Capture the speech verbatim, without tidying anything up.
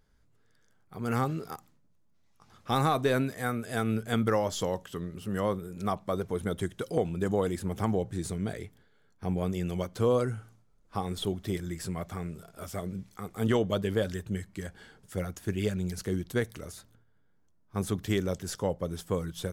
Ja, men han, han hade en, en, en, en bra sak som, som jag nappade på, som jag tyckte om. Det var ju liksom att han var precis som mig. Han var en innovatör. Han såg till liksom att han, alltså han, han, han jobbade väldigt mycket för att föreningen ska utvecklas. Han såg till att det skapades förutsättningar